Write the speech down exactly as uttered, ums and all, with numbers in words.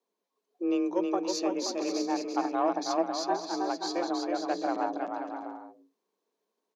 Ningú pot ser discriminat per raó de sexe en l'accés a un lloc de treball.